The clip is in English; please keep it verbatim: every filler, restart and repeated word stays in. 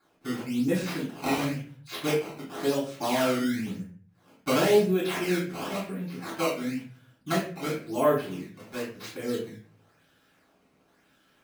the significant time split itself fine. But I who adhered to sufferings of Scotland might quite largely affect disparity.